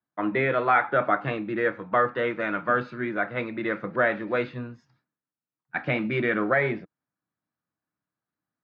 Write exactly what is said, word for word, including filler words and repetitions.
I'm dead or locked up. I can't be there for birthdays, anniversaries. I can't be there for graduations. I can't be there to raise them.